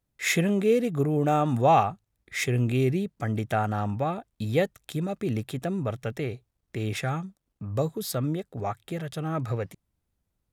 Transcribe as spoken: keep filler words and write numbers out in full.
शृङ्गेरिगुरूणां वा शृङ्गेरीपण्डितानां वा यत् किमपि लिखितं वर्तते तेषां बहु सम्यक् वाक्यरचना भवति